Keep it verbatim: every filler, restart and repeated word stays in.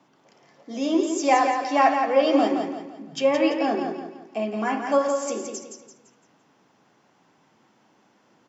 Lim Siang Keat Raymond, Jerry Ng, and Michael Seet.